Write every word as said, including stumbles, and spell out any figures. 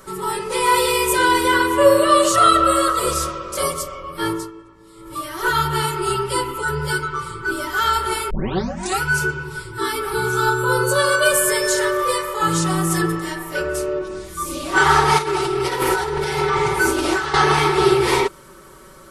Von der Jesaja früher schon berichtet hat. Wir haben ihn gefunden, wir haben ihn entdeckt. Ein Hoch auf unsere Wissenschaft, wir Forscher sind perfekt. Sie haben ihn gefunden, sie haben ihn entdeckt.